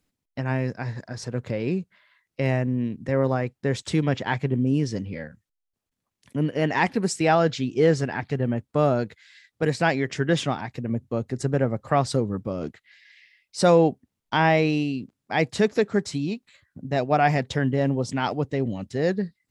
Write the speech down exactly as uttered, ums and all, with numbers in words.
and I, I, I said, okay. And they were like, there's too much academies in here. And, and Activist Theology is an academic book, but it's not your traditional academic book. It's a bit of a crossover book. So I, I took the critique that what I had turned in was not what they wanted.